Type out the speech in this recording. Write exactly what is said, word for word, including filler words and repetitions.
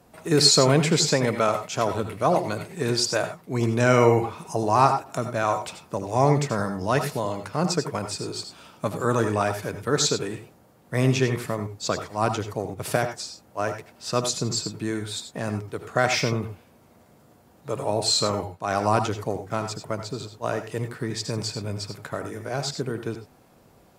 is so interesting about childhood development is that we know a lot about the long-term, lifelong consequences of early life adversity, ranging from psychological effects like substance abuse and depression, but also biological consequences like increased incidence of cardiovascular disease.